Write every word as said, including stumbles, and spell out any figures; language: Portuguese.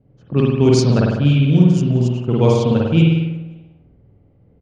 Os produtores são daqui, muitos músicos que eu gosto são daqui.